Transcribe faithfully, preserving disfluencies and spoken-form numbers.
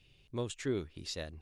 Most true, he said.